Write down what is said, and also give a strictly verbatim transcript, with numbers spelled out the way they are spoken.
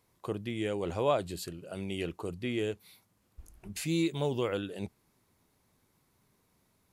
الكردية والهواجس الأمنية الكردية في موضوع